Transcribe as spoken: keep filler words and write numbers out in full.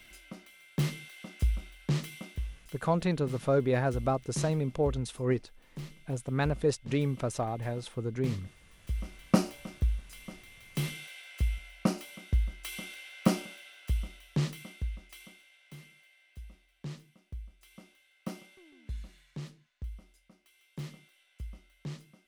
The content of the phobia has about the same importance for it as the manifest dream facade has for the dream.